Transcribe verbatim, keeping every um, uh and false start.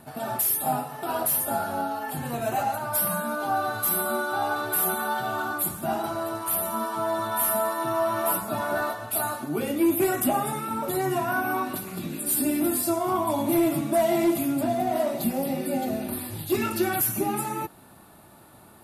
When you feel down and out, sing a song, it'll make you happy. Yeah, yeah. You just got